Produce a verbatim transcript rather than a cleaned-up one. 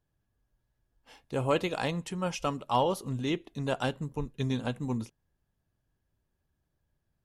Der heutige Eigentümer stammt aus und lebt in der alten Bund in den alten Bundesländern.